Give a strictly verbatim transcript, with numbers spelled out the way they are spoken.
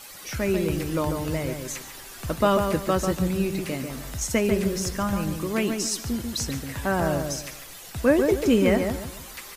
trailing long legs. Above the buzzard mewed again, sailing the sky in great swoops and curves. Where are the deer?